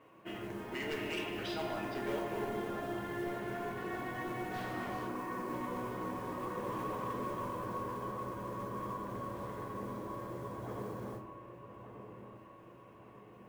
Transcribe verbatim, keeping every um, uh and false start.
We would need for someone to go.